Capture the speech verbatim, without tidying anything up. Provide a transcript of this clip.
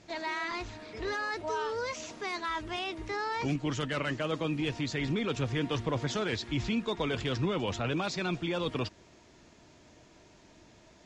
Lotus, Pegaventos. Un curso que ha arrancado con dieciséis mil ochocientos profesores y cinco colegios nuevos. Además, se han ampliado otros